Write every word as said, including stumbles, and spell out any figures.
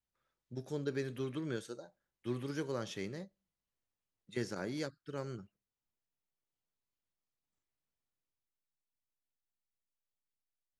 Bu konuda beni durdurmuyorsa da durduracak olan şey ne? Cezayı yaptıranlar.